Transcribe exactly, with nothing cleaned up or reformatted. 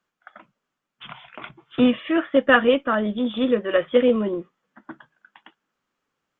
Ils furent séparés par les vigiles de la cérémonie.